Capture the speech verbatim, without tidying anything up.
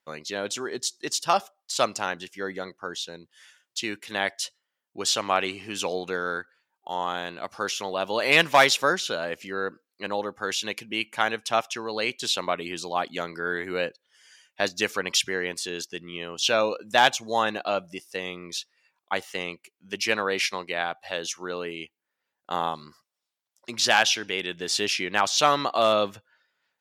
feelings. You know, it's it's it's tough sometimes if you're a young person to connect with somebody who's older on a personal level, and vice versa. If you're an older person, it could be kind of tough to relate to somebody who's a lot younger, who it, has different experiences than you. So that's one of the things I think the generational gap has really um, exacerbated this issue. Now, some of